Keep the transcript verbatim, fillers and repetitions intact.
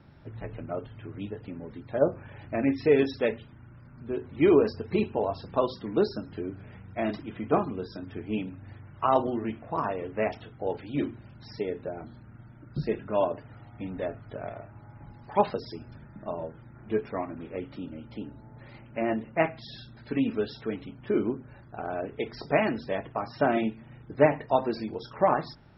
I take a note to read it in more detail. And it says that the, you as the people are supposed to listen to, and if you don't listen to him, I will require that of you, said um, said God in that uh, prophecy of Deuteronomy eighteen eighteen. And Acts three verse twenty-two uh, expands that by saying that obviously was Christ,